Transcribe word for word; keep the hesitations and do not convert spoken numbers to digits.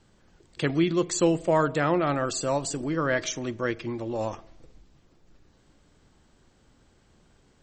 Can we look so far down on ourselves that we are actually breaking the law?